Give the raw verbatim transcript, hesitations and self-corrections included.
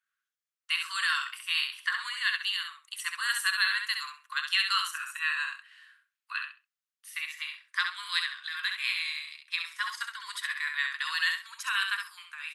Te juro, es que está muy divertido y se puede hacer realmente con cualquier cosa, o sea, bueno, sí, sí, está muy bueno, la verdad que, que me está gustando mucho la carrera, pero bueno, es mucha data junta, ¿viste?